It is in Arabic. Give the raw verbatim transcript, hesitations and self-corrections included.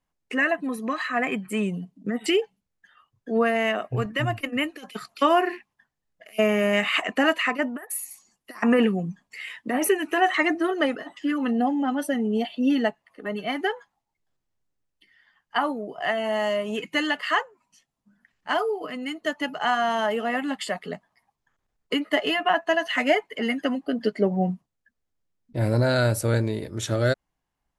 طلع لك مصباح علاء الدين، ماشي، وقدامك ان انت تختار آه ثلاث حاجات بس تعملهم، بحيث ان الثلاث حاجات دول ما يبقاش فيهم ان هم مثلا يحيي لك بني ادم، او آه يقتل لك حد، او ان انت تبقى يغير لك شكلك. انت ايه بقى الثلاث حاجات اللي انت ممكن تطلبهم؟ يعني انا ثواني مش هغير